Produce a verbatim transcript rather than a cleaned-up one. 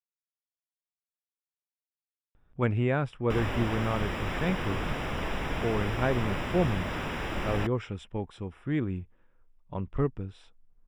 When he asked whether he were not at Ushenko or in hiding at Fomin, Alyosha spoke so freely on purpose